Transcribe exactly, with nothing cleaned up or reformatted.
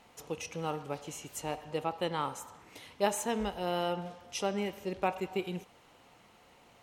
rozpočtu na rok dva tisíce devatenáct. Já jsem členy tripartity informovala